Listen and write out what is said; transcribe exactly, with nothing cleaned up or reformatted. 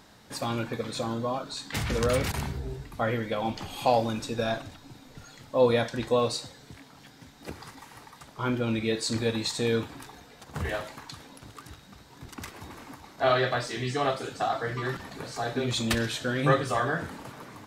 It's fine, I'm gonna pick up the song box for the road. Alright, here we go. I'm hauling to that. Oh yeah, pretty close. I'm going to get some goodies too. There we go. Oh, yep, I see him. He's going up to the top right here. Using your screen. Broke his armor.